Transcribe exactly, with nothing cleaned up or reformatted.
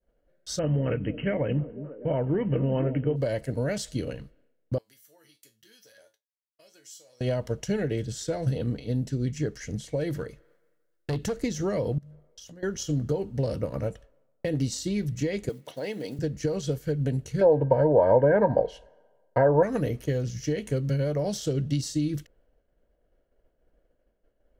Some wanted to kill him, while Reuben wanted to go back and rescue him. But before he could do that, others saw the opportunity to sell him into Egyptian slavery. They took his robe, smeared some goat blood on it, and deceived Jacob, claiming that Joseph had been killed by wild animals. Ironic, as Jacob had also deceived